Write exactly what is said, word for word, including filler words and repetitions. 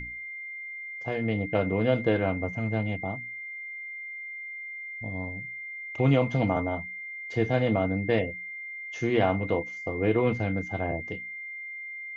삶이니까 노년 때를 한번 상상해봐. 어, 돈이 엄청 많아. 재산이 많은데 주위에 아무도 없어. 외로운 삶을 살아야 돼.